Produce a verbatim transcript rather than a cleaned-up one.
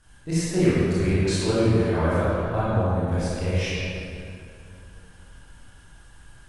This theory has been exploded, however, by modern investigation.